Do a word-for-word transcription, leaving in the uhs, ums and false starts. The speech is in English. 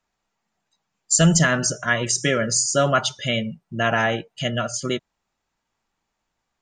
Sometimes I experience so much pain that I cannot sleep.